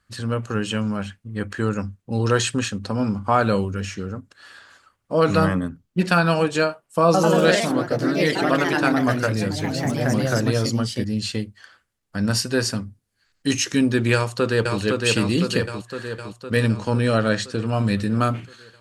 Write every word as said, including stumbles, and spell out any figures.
Bitirme projem var. Yapıyorum. Uğraşmışım, tamam mı? Hala uğraşıyorum. Oradan Aynen. bir tane hoca fazla Fazla uğraşmamak adına diyor ki bana bir tane makale yazacaksın. Ama makale yazmak dediğin şey, hani nasıl desem, üç günde bir haftada yapılacak bir şey değil ki. Benim konuyu araştırmam, edinmem